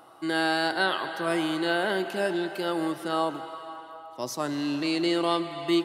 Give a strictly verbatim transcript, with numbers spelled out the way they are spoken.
إِنَّا أَعْطَيْنَاكَ الْكَوْثَرَ فَصَلِّ لِرَبِّكَ